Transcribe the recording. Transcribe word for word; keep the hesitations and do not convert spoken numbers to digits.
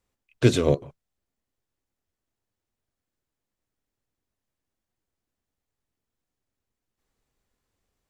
그죠.